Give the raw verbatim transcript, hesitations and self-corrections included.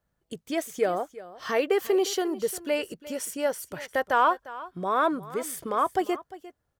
इत्यस्य है डेऴिनिषन् डिस्प्ले इत्यस्य स्पष्टता मां विस्मापयत्।